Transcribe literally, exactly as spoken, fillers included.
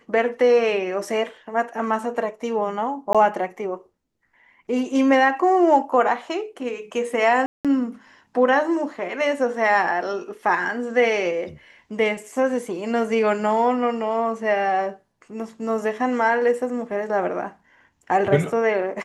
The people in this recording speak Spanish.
verte o ser ma- más atractivo, ¿no? O atractivo. Y, y me da como coraje que, que sean puras mujeres, o sea, l- fans de, de estos asesinos. Digo, no, no, no, o sea, nos, nos dejan mal esas mujeres, la verdad, al resto Bueno, de...